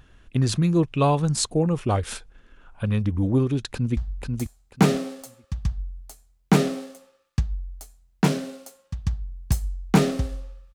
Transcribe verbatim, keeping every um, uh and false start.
in his mingled love and scorn of life, and in the bewildered convic- convic- convic-